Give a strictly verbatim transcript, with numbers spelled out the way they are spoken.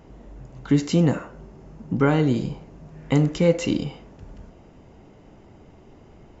Kristina Brylee and Kattie